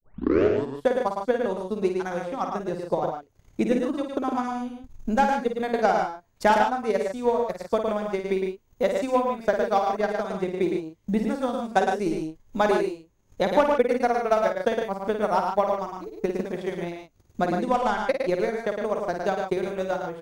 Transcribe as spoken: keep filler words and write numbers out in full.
First plate వస్తుంది అనే విషయం అర్థం చేసుకోవాలి. ఇది ఎందుకు చెప్తున్నాం మనం? ఇందాక చెప్పినట్టుగా చాలా మంది ఎస్ఈఓ ఎక్స్పర్ట్ అని చెప్పి ఎస్ఈఓ మీకు సర్వీస్ ఆఫర్ చేస్తామని చెప్పి బిజినెస్ కలిసి మరి ఎఫర్ట్ పెట్టిన తర్వాత కూడా వెబ్సైట్ ఫస్ట్ ప్లేట్ రాకపోవడం మనకి తెలిసిన విషయమే. మరి ఎందువల్ల అంటే ఇరవై స్టెప్లు వారు సరిగ్గా చేయడం లేదు అన్న